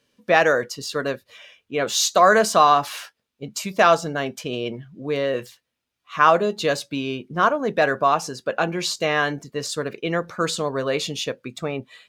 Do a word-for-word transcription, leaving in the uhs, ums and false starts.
better to sort of, you know, start us off in two thousand nineteen with how to just be not only better bosses, but understand this sort of interpersonal relationship between